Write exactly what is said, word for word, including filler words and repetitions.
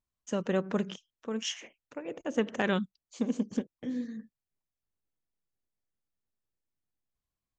Eso, pero ¿por qué, por qué, por qué te aceptaron?